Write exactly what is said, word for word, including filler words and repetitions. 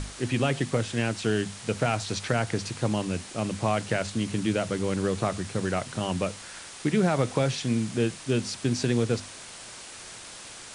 if you'd like your question answered, the fastest track is to come on the on the podcast, and you can do that by going to real talk recovery dot com. But we do have a question that, that's been sitting with us